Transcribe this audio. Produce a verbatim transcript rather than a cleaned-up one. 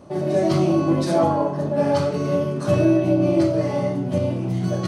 They would talk about it, including you and me.